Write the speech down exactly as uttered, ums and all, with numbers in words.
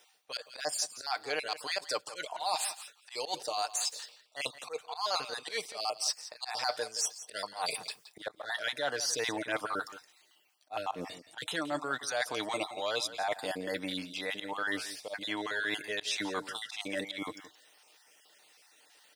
But that's not good enough. We have to put off the old thoughts and put on the new thoughts, and that happens in our mind. Yeah, I, I got to say, whenever, um, I can't remember exactly when it was, back in maybe January, February-ish, you were preaching, and you